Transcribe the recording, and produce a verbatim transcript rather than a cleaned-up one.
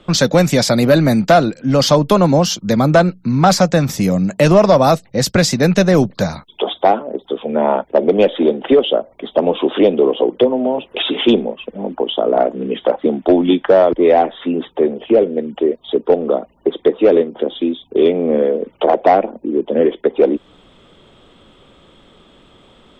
consecuencias a nivel mental. Los autónomos demandan más atención. Eduardo Abad es presidente de UPTA. Esto está, esto es una pandemia silenciosa que estamos sufriendo los autónomos. Exigimos, ¿no?, pues a la administración pública que asistencialmente se ponga especial énfasis en eh, tratar y de tener especialistas